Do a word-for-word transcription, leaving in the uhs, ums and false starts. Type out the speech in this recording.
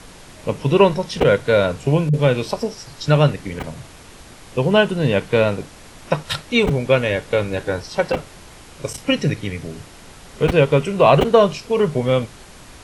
그러니까 부드러운 터치로 약간 좁은 공간에도 싹싹 지나가는 느낌이잖아. 호날두는 약간 딱 탁 띄운 공간에 약간 약간 살짝 스프린트 느낌이고. 그래서 약간 좀 더 아름다운 축구를 보면